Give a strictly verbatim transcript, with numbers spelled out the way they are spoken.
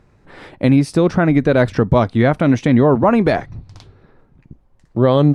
and he's still trying to get that extra buck. You have to understand, you're a running back. Ron,